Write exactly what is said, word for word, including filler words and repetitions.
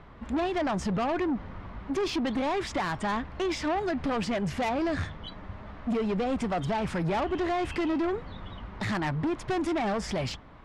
Nederlandse bodem. Dus je bedrijfsdata is honderd procent veilig. Wil je weten wat wij voor jouw bedrijf kunnen doen? Ga naar bit punt n l slash